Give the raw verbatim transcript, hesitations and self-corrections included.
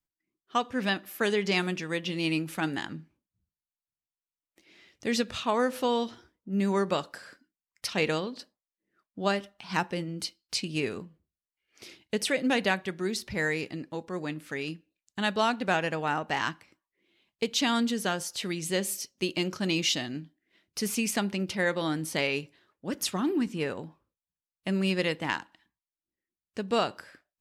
help prevent further damage originating from them. There's a powerful newer book titled What Happened to You? It's written by Doctor Bruce Perry and Oprah Winfrey, and I blogged about it a while back. It challenges us to resist the inclination to see something terrible and say, "What's wrong with you?" and leave it at that. The book,